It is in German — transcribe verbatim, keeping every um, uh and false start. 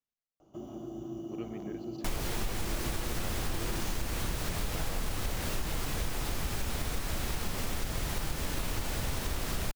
Voluminöses.